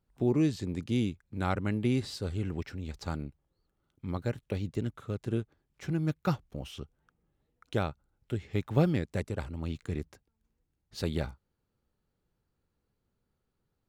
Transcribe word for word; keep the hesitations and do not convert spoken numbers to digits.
پوٗرٕ زِندگی نارمینڈی سٲحِل وُچھُن یژھان، مگر تۅہہِ دِنہٕ خٲطرٕ چھُنہٕ مےٚ کانہہ پونسہٕ، کیاہ تُہۍ ہیٚکوا مےٚ تتہِ رہنُمٲیی کٔرِتھ؟ سیاح